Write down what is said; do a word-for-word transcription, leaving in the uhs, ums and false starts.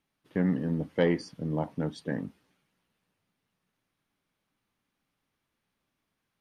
It kicked him in the face and left no sting.